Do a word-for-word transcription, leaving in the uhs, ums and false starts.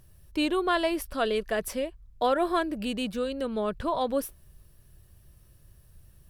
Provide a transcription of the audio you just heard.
তিরুমালাই স্থলের কাছে অরহন্তগিরি জৈন মঠও অবস্থিত।